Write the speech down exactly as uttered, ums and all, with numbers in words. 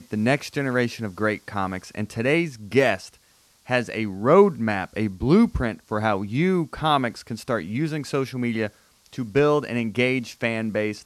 the next generation of great comics, and today's guest has a roadmap, a blueprint for how you, comics, can start using social media to build an engaged fan base